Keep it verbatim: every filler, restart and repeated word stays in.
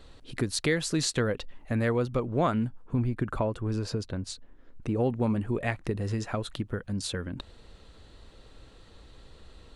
He could scarcely stir it, and there was but one whom he could call to his assistance, the old woman who acted as his housekeeper and servant.